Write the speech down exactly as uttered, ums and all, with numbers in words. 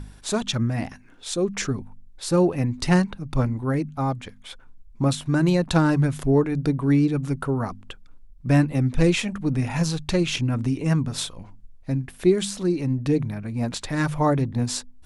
Such a man, so true, so intent upon great objects, must many a time have thwarted the greed of the corrupt, been impatient with the hesitation of the imbecile, and fiercely indignant against half-heartedness